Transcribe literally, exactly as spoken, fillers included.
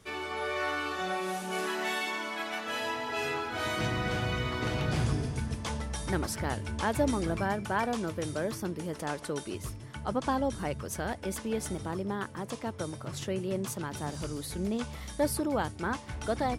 नमस्कार। आज मंगलबार बाह्र नोभेम्बर सन् दुई हजार चौबिस। अब पालो भएको छ एसबीएस नेपालीमा आजका प्रमुख अस्ट्रेलियन समाचारहरू सुन्ने र सुरुवातमा गत